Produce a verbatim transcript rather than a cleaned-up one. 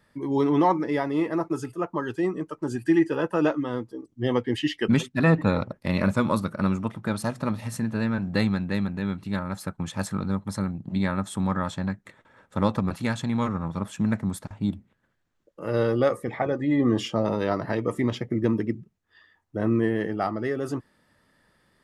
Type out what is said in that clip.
ونقعد يعني ايه، انا اتنزلت لك مرتين انت اتنزلت لي ثلاثه، لا ما هي ما تمشيش كده. مش ثلاثة يعني، أنا فاهم قصدك، أنا مش بطلب كده، بس عارف لما تحس إن أنت دايما دايما دايما دايما بتيجي على نفسك، ومش حاسس اللي قدامك مثلا بيجي على نفسه مرة عشانك، فلو طب ما تيجي عشاني مرة، أنا ما طلبتش منك المستحيل. آه لا، في الحاله دي مش ه... يعني هيبقى في مشاكل جامده جدا، لان العمليه لازم